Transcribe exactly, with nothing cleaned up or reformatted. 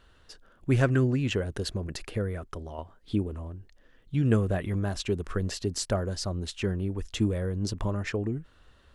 We have no leisure at this moment to carry out the law, he went on. You know that your master the prince did start us on this journey with two errands upon our shoulders.